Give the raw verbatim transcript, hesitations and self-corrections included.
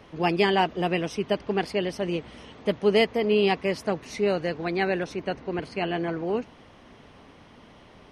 guanyar la, la velocitat comercial, és a dir, de poder tenir aquesta opció de guanyar velocitat comercial en el bus,